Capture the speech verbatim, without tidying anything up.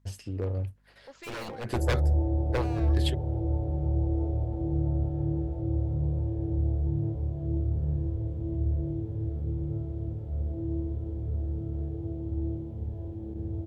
بس ال- وفي لو انت اتفرجت لو تشوف.